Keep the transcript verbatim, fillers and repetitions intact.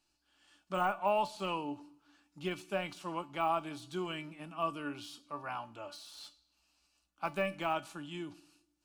But I also give thanks for what God is doing in others around us. I thank God for you.